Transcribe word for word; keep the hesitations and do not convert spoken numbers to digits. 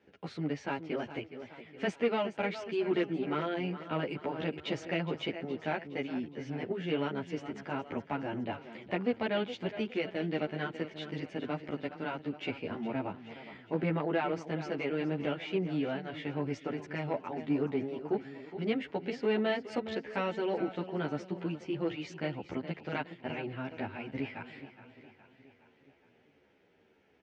osmdesáti lety. Festival Pražský hudební máj, ale i pohřeb českého četníka, který zneužila nacistická propaganda. Tak vypadal čtvrtý květen devatenáct set čtyřicet dva v protektorátu Čechy a Morava. Oběma událostem se věnujeme v dalším díle našeho historického audiodeníku, v němž popisujeme, co předcházelo útoku na zastupujícího říšského protektora Reinharda Heydricha.